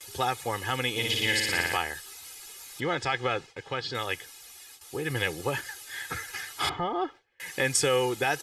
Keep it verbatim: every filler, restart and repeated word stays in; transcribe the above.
platform, how many engineers can I fire? You want to talk about a question that, like, wait a minute, what? Huh? And so that's